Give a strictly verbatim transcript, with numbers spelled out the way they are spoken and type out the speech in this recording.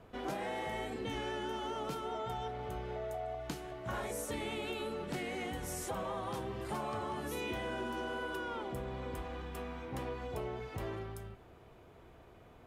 Brand new, I sing this song 'cause you.